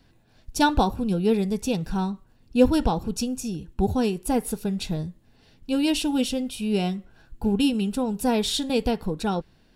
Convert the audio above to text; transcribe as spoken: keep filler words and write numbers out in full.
将保护纽约人的健康，也会保护经济不会再次分层。纽约市卫生局员鼓励民众在室内戴口罩，